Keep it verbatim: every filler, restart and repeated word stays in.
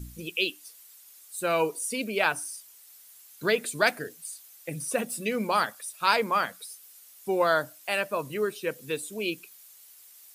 the eight. So C B S breaks records and sets new marks, high marks for N F L viewership this week.